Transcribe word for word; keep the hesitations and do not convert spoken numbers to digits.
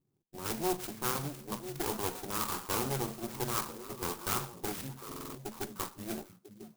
Najednou přichází značně oblečená a velmi rozrušená učitelka, držící si kusek papíru.